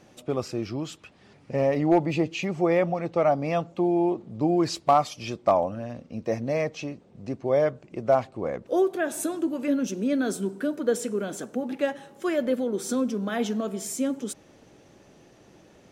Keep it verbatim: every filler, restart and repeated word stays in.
pela Sejusp, é, e o objetivo é monitoramento do espaço digital, né? Internet, Deep Web e Dark Web. Outra ação do governo de Minas no campo da segurança pública foi a devolução de mais de novecentos